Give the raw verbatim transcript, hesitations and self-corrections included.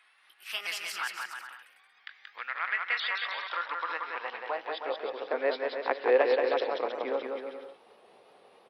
Genesis Smart. Pues normalmente son otros grupos de ciberdelincuentes los que pretenden acceder a sistemas comprometidos